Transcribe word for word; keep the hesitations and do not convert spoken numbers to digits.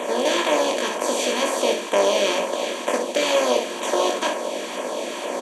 오 일을 같이 지냈을 때 그때